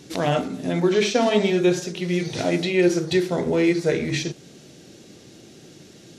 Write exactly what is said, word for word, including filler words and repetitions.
front. And we're just showing you this to give you ideas of different ways that you should